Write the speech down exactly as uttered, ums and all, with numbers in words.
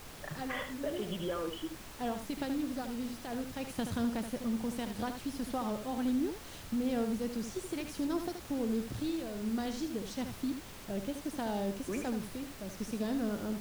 Alors, vous allez bien aussi. Alors Stéphanie, vous arrivez juste à Lautrec, ça sera un, un concert gratuit ce soir euh, hors les murs, mais euh, vous êtes aussi sélectionné en fait pour le prix euh, Magid Cherfi. Euh, qu'est-ce que ça, qu'est-ce oui. que ça vous fait? Parce que c'est quand même un, un